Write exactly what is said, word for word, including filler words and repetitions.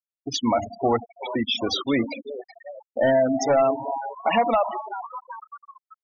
This is my fourth speech this week. And um, I have an opportunity.